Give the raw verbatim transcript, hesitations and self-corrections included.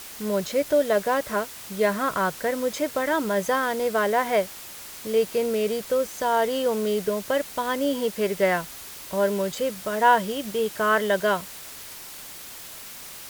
मुझे तो लगा था यहाँ आकर मुझे बड़ा मज़ा आने वाला है, लेकिन मेरी तो सारी उम्मीदों पर पानी ही फिर गया और मुझे बड़ा ही बेकार लगा।